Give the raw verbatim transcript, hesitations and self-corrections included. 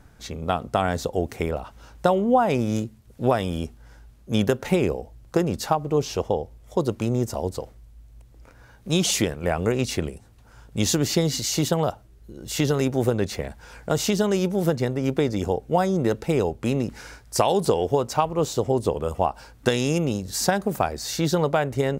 行，那当然是 OK 啦。但万一万一你的配偶跟你差不多时候，或者比你早走，你选两个人一起领，你是不是先牺牲了？牺牲了一部分的钱，然后牺牲了一部分钱的一辈子以后，万一你的配偶比你早走或差不多时候走的话，等于你 sacrifice 牺牲了半天，